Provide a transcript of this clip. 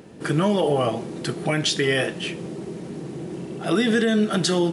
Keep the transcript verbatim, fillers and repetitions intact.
Canola oil to quench the edge. I leave it in until